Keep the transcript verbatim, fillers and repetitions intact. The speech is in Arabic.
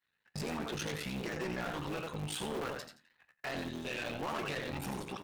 زي ما انتم شايفين قاعدين نعرض لكم صورة الورقة اللي المفروض